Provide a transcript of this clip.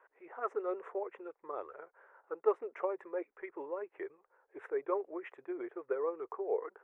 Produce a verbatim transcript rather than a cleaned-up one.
He has an unfortunate manner, and doesn't try to make people like him if they don't wish to do it of their own accord.